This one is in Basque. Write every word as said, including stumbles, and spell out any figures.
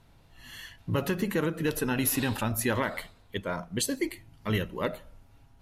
Batetik erretiratzen ari ziren frantziarrak, eta, bestetik, aliatuak.